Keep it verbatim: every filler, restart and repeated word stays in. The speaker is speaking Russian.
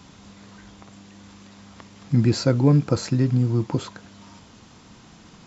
бесогон последний выпуск